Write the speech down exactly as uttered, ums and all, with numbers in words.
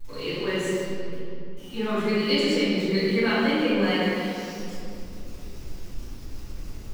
it was, you know, it was really interesting because you're, you're not thinking like,